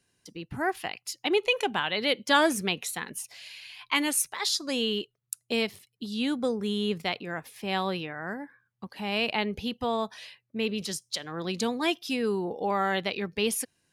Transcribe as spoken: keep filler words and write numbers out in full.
to be perfect. I mean, think about it. It does make sense. And especially if you believe that you're a failure, okay, and people maybe just generally don't like you, or that you're basically